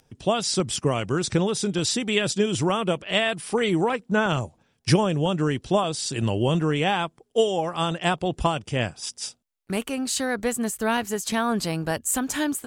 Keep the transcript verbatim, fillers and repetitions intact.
Plus subscribers can listen to C B S News Roundup ad-free right now. Join Wondery Plus in the Wondery app or on Apple Podcasts. Making sure a business thrives is challenging, but sometimes